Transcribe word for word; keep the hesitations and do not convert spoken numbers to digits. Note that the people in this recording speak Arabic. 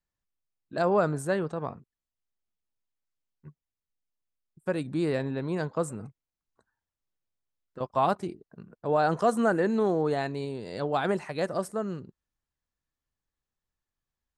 لا هو مش زيه طبعا. فرق كبير يعني، لامين انقذنا. توقعاتي، هو انقذنا لانه يعني هو عامل حاجات اصلا.